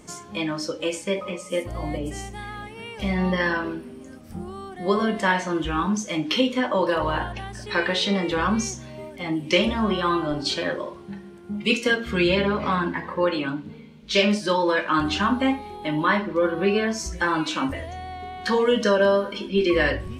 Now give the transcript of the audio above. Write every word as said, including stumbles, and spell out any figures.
and also acid acid or bass. And um, Willow Dice on drums, and Keita Ogawa percussion and drums, and Dana Leong on cello, Victor Prieto on accordion, James Zoller on trumpet, and Mike Rodriguez on trumpet. Toru Dodo, he, he did a